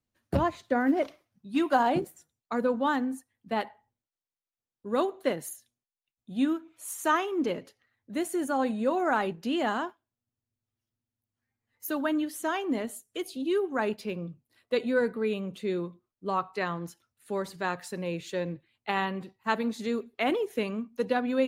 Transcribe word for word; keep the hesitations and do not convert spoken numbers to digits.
Gosh darn it. You guys are the ones that wrote this. You signed it. This is all your idea. So when you sign this, it's you writing that you're agreeing to lockdowns, forced vaccination, and having to do anything the W